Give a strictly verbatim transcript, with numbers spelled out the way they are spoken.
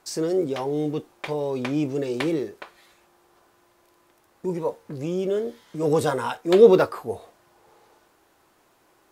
x는 영부터 이분의 일. 여기 봐. 위는 요거잖아. 요거보다 크고.